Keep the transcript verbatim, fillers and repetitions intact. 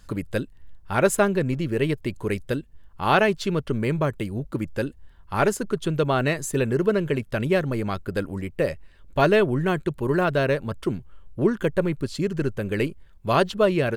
ஊக்குவித்தல், அரசாங்க நிதி விரயத்தை குறைத்தல், ஆராய்ச்சி மற்றும் மேம்பாட்டை ஊக்குவித்தல், அரசுக்குச் சொந்தமான சில நிறுவனங்களை தனியார்மயமாக்குதல் உள்ளிட்ட பல உள்நாட்டு பொருளாதார மற்றும் உள்கட்டமைப்பு சீர்திருத்தங்களை வாஜ்பாயி